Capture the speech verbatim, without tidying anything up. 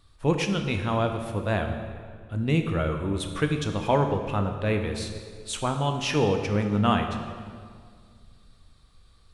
Fortunately, however, for them, a Negro who was privy to the horrible plan of Davis swam on shore during the night.